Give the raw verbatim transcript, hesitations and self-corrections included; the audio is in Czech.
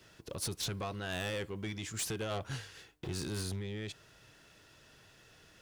A co třeba ne, jakoby když už teda zmiňuješ